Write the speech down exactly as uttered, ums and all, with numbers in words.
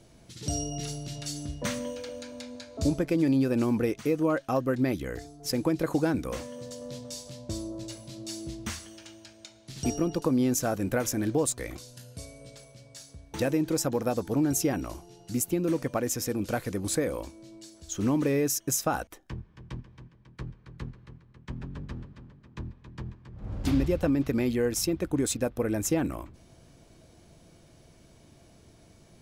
Un pequeño niño de nombre Edward Albert Meyer se encuentra jugando y pronto comienza a adentrarse en el bosque. Ya dentro es abordado por un anciano, vistiendo lo que parece ser un traje de buceo. Su nombre es Sfat. Inmediatamente Meyer siente curiosidad por el anciano.